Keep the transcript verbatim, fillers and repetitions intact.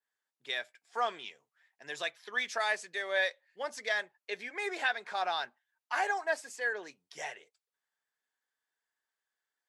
gift from you. And there's like three tries to do it. Once again, if you maybe haven't caught on, I don't necessarily get it.